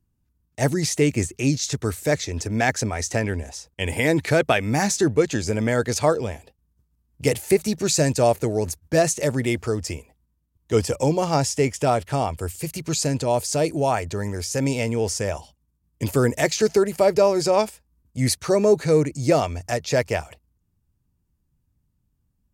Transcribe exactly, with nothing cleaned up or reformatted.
Every steak is aged to perfection to maximize tenderness and hand-cut by master butchers in America's heartland. Get fifty percent off the world's best everyday protein. Go to omaha steaks dot com for fifty percent off site-wide during their semi-annual sale. And for an extra thirty-five dollars off, use promo code YUM at checkout.